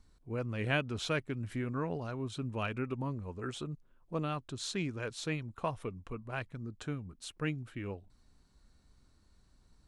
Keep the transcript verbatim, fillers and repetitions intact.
When they had the second funeral, I was invited, among others, and went out to see that same coffin put back in the tomb at Springfield.